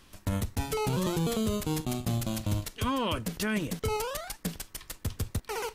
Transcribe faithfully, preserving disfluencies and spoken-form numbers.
Oh, dang it.